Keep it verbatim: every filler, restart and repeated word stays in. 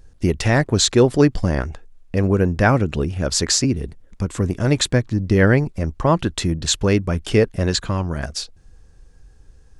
The attack was skillfully planned and would undoubtedly have succeeded, but for the unexpected daring and promptitude displayed by Kit and his comrades.